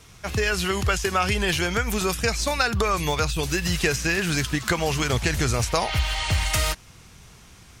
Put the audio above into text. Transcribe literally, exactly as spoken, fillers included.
R T S, je vais vous passer Marine et je vais même vous offrir son album en version dédicacée. Je vous explique comment jouer dans quelques instants.